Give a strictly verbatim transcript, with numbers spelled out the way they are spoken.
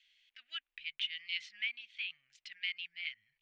The wood pigeon is many things to many men.